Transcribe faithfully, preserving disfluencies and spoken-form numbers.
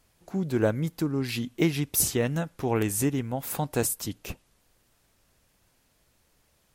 beaucoup de la mythologie égyptienne pour les éléments fantastiques.